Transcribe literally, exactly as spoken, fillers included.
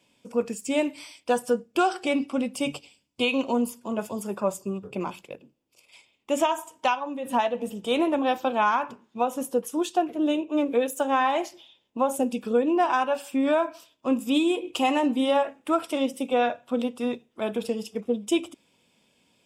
protestieren, dass so durchgehend Politik gegen uns und auf unsere Kosten gemacht wird. Das heißt, darum wird es heute ein bisschen gehen in dem Referat. Was ist der Zustand der Linken in Österreich? Was sind die Gründe auch dafür? Und wie können wir durch die richtige Politik, äh, durch die richtige Politik